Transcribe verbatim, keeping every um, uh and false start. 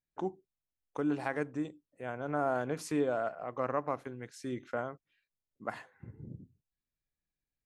كل الحاجات دي يعني انا نفسي اجربها في المكسيك، فاهم؟ بح-